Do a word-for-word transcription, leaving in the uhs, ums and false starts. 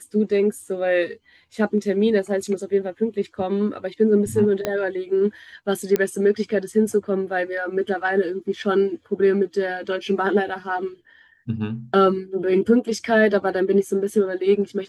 du denkst, so, weil ich habe einen Termin, das heißt, ich muss auf jeden Fall pünktlich kommen, aber ich bin so ein bisschen mit überlegen, was so die beste Möglichkeit ist, hinzukommen, weil wir mittlerweile irgendwie schon Probleme mit der Deutschen Bahn leider haben, mhm. ähm, wegen Pünktlichkeit, aber dann bin ich so ein bisschen überlegen, ich möchte